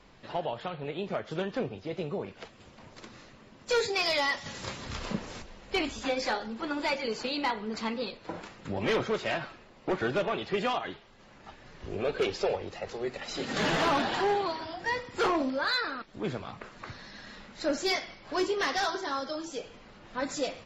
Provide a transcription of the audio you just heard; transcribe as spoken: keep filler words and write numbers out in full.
淘宝商城的英特尔至尊正品机订购一个。就是那个人。对不起，先生，你不能在这里随意买我们的产品。我没有收钱，我只是在帮你推销而已。你们可以送我一台作为感谢。老公，我们该走了。为什么？首先，我已经买到了我想要的东西，而且